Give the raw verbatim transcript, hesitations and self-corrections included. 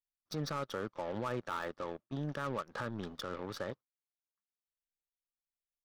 尖沙咀廣威大道邊間雲吞麵最好食？